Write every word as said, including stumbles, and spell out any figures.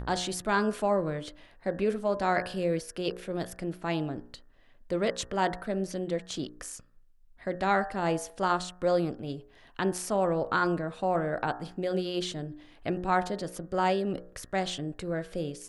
As she sprang forward, her beautiful dark hair escaped from its confinement. The rich blood crimsoned her cheeks. Her dark eyes flashed brilliantly, and sorrow, anger, horror at the humiliation imparted a sublime expression to her face.